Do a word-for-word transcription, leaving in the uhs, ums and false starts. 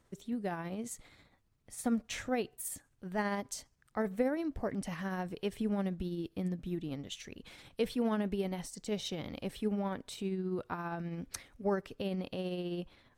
with you guys some traits that are very important to have if you want to be in the beauty industry, if you want to be an esthetician, if you want to um, work in a